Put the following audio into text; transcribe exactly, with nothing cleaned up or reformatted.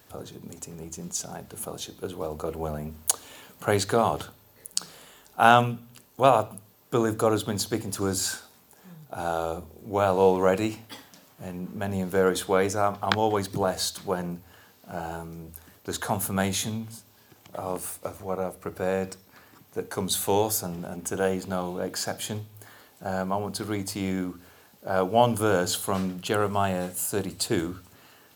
fellowship meeting needs inside the fellowship as well, God willing. Praise God. Um, well, I believe God has been speaking to us uh, well already in many and various ways. I'm, I'm always blessed when um, there's confirmation of, of what I've prepared that comes forth, and, and today is no exception. Um, I want to read to you uh, one verse from Jeremiah thirty-two,